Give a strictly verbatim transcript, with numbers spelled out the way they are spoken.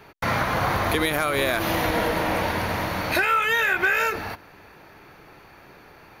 Give me a hell yeah.